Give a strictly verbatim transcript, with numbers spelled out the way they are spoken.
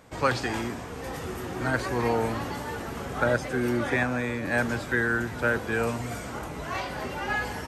Place to eat. Nice little fast food, family atmosphere type deal.